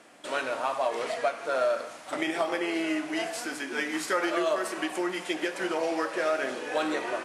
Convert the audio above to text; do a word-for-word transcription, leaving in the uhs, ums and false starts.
One and a half hours, but uh, I mean, how many weeks does it? Like, you start a new uh, person before he can get through the whole workout and one year plus.